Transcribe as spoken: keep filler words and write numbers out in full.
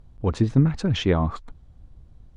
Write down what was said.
"What is the matter?" she asked.